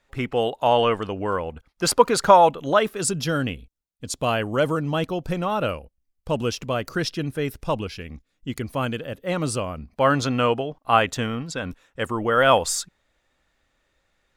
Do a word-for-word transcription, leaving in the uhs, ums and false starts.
people all over the world. This book is called Life is a Journey. It's by Reverend Michael Penato, published by Christian Faith Publishing. You can find it at Amazon, Barnes and Noble, iTunes, and everywhere else.